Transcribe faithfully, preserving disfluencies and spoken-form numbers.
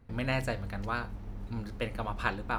ไม่แน่ใจเหมือนกันว่ามันเป็นกรรมพันธุ์หรือเปล่า